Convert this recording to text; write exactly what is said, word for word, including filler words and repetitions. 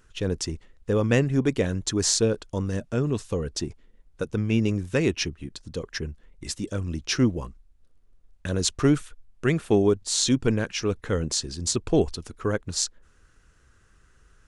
Christianity, there were men who began to assert on their own authority that the meaning they attribute to the doctrine is the only true one, and as proof bring forward supernatural occurrences in support of the correctness